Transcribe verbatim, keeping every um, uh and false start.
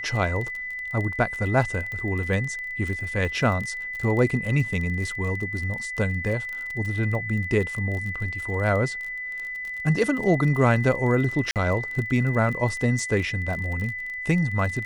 child, I would back the latter at all events, give it a fair chance, to awaken anything in this world that was not stone deaf, or that had not been dead for more than twenty-four hours. And if an organ grinder or a little child had been around Ostend Station that morning, things might have